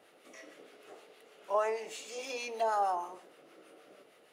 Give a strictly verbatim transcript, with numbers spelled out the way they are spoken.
美味しいな。